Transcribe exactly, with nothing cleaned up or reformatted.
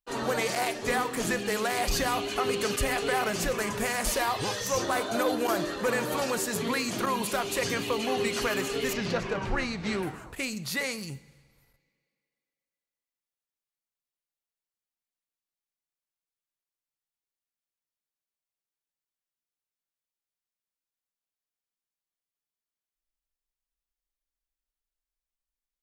when they act out, cause if they lash out, I make them tap out until they pass out. Flow like no one, but influences bleed through. Stop checking for movie credits, this is just a preview. P G.